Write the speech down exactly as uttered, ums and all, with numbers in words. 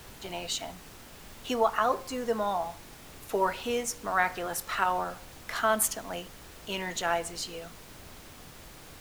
imagination. He will outdo them all, for his miraculous power constantly energizes you.